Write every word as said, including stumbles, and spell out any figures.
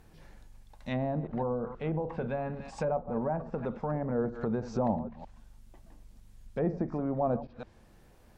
And we're able to then set up the rest of the parameters for this zone. Basically, we want to